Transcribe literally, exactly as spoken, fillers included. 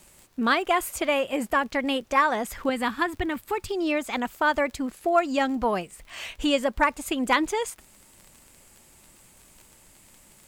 My guest today is Doctor Nate Dallas, who is a husband of fourteen years and a father to four young boys. He is a practicing dentist,